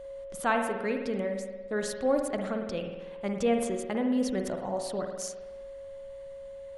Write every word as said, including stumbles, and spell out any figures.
Besides the great dinners, there are sports and hunting, and dances and amusements of all sorts.